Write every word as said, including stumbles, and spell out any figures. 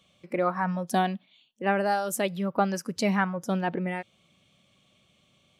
creó Hamilton. La verdad, o sea, yo cuando escuché Hamilton la primera vez